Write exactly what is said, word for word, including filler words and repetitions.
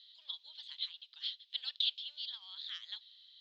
คุณหมอพูดภาษาไทยดีกว่าเป็นรถเข็นที่มีล้อค่ะแล้ว